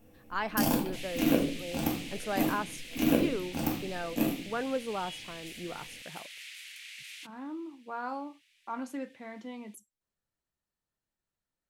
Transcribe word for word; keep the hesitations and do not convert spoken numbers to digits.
I had to do it very recently, and so I asked you, you know, when was the last time you asked for help? Um, well, honestly, with parenting, it's